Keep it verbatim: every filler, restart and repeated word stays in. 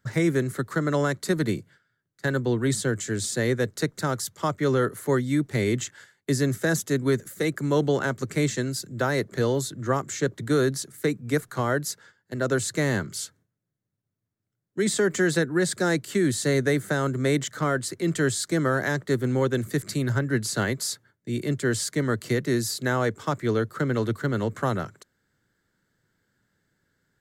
haven for criminal activity. Tenable researchers say that TikTok's popular For You page is infested with fake mobile applications, diet pills, drop-shipped goods, fake gift cards, and other scams. Researchers at RiskIQ say they found MageCard's Inter-Skimmer active in more than fifteen hundred sites. The Inter-Skimmer kit is now a popular criminal-to-criminal product.